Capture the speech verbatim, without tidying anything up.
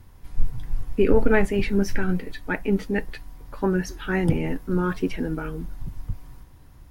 The organization was founded by Internet commerce pioneer Marty Tenenbaum.